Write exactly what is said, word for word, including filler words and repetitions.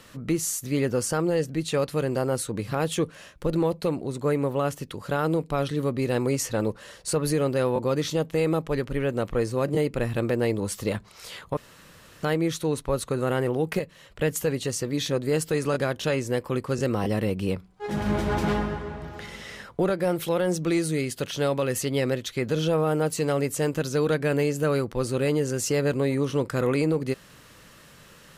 B I S dvije hiljade osamnaest bit će otvoren danas u Bihaću pod motom Uzgojimo vlastitu hranu, pažljivo birajmo ishranu, s obzirom da je ovogodišnja tema poljoprivredna proizvodnja i prehrambena industrija. Sajmištu u sportskoj dvorani Luke predstavit će se više od dvjesto izlagača iz nekoliko zemalja regije. Uragan Florence blizu je istočne obale Sjedinjenih Američkih Država. Nacionalni centar za uragane izdao je upozorenje za sjevernu i južnu Karolinu gdje